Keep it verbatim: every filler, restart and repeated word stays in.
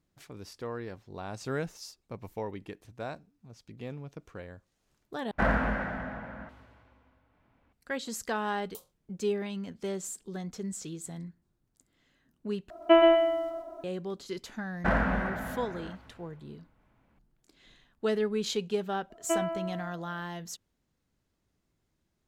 For the story of Lazarus, but before we get to that, let's begin with a prayer. Let us. Gracious God, during this Lenten season, we pray to be able to turn more fully toward you. Whether we should give up something in our lives,